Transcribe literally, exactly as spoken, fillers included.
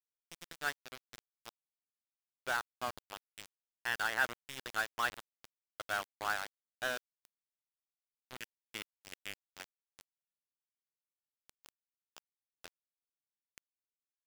that and I have a feeling I might have about why I uh,